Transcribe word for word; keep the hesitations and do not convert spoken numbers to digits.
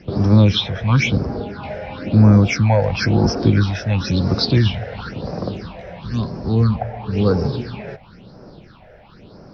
двенадцать часов ночи. Мы очень мало чего успели заснять из бэкстейджа. Ну, он Владик.